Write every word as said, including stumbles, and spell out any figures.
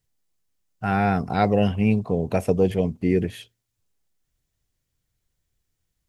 Ah, Abraham Lincoln, o Caçador de Vampiros.